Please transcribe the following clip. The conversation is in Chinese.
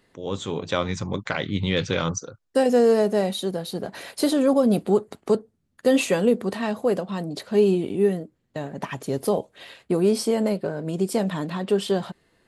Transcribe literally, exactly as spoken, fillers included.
博主教你怎么改音乐这样子。对对对对，是的，是的。其实如果你不不跟旋律不太会的话，你可以用呃打节奏，有一些那个迷笛键盘，它就是很